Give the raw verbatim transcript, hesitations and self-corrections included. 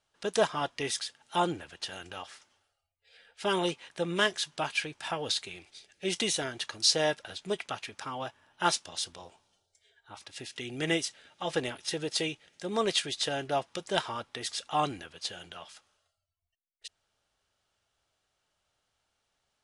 but the hard disks are never turned off. Finally, the max battery power scheme is designed to conserve as much battery power as possible. After fifteen minutes of any activity, the monitor is turned off, but the hard disks are never turned off.